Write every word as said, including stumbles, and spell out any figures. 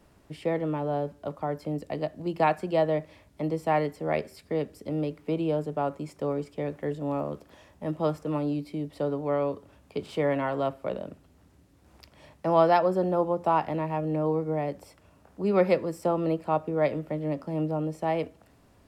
shared in my love of cartoons. I got, we got together and decided to write scripts and make videos about these stories, characters, and worlds, and post them on YouTube so the world could share in our love for them. And while that was a noble thought and I have no regrets, we were hit with so many copyright infringement claims on the site.